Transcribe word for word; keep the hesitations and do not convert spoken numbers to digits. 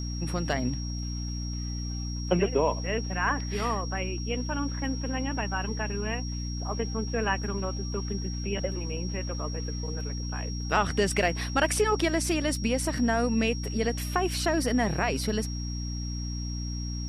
Fontein. Ja, dis reg. Ja, by een van ons gunstelinge by Warm Karoo, is altyd van so lekker om daar te stop en te speel en die mense het ook altyd 'n wonderlike tyd. Ag, dis great. Maar ek sien ook julle sê julle is besig nou met julle het vyf shows in 'n ry. So julle is